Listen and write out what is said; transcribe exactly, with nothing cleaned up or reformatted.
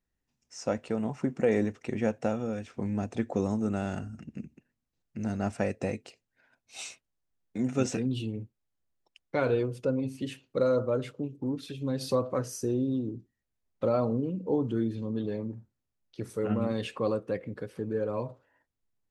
Só que eu não fui pra ele, porque eu já tava, tipo, me matriculando na, na, na Faetec. E você? Entendi. Cara, eu também fiz para vários concursos, mas só passei para um ou dois, não me lembro, que foi Ah, uma escola técnica federal.